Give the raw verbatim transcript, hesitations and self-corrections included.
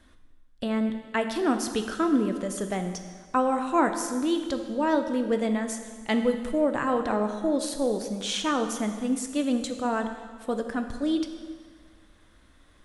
And I cannot speak calmly of this event. Our hearts leaped up wildly within us, and we poured out our whole souls in shouts and thanksgiving to God for the complete